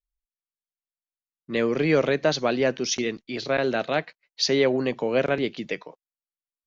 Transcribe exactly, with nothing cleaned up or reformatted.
Neurri horretaz baliatu ziren israeldarrak sei eguneko gerrari ekiteko.